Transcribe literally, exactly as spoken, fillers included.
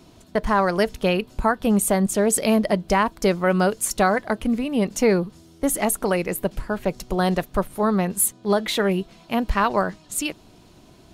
The power liftgate, parking sensors, and adaptive remote start are convenient too. This Escalade is the perfect blend of performance, luxury, and power. See it